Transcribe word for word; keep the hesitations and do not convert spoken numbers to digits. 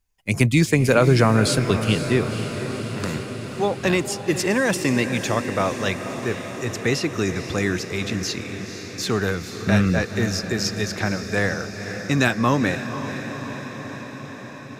and can do things that other genres simply can't do. Well, and it's it's interesting that you talk about like the, it's basically the player's agency sort of mm. at, at, is, is is kind of there in that moment.